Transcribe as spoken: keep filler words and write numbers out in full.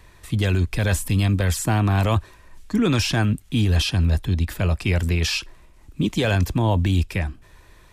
figyelő keresztény ember számára különösen élesen vetődik fel a kérdés: mit jelent ma a béke?